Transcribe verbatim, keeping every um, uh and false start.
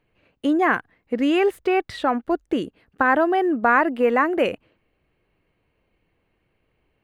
ᱤᱧᱟᱹᱜ real estate ᱥᱚᱢᱯᱚᱛᱛᱤ ᱯᱟᱨᱚᱢᱮᱱ ᱵᱟᱨ ᱜᱮᱞᱟᱝ ᱨᱮ